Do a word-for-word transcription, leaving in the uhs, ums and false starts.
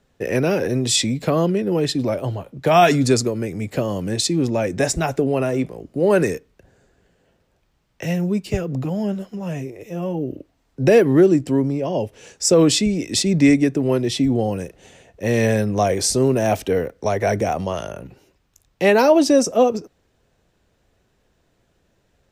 And I and she calmed me anyway. She was like, oh, my God, you just going to make me calm. And she was like, that's not the one I even wanted. And we kept going. I'm like, yo, that really threw me off. So she she did get the one that she wanted. And like soon after, like I got mine. And I was just up.